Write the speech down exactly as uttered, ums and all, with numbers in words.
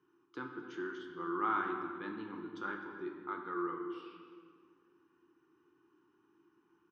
Temperatures vary depending on the type of agarose.